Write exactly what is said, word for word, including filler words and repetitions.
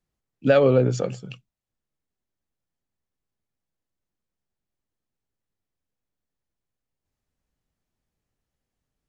لا والله ده سؤال سهل.